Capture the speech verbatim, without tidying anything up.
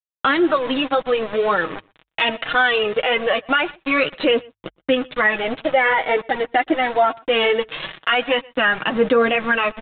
unbelievably warm and kind, and like my spirit just sinks right into that. And from the second I walked in, I just um, I've adored everyone I've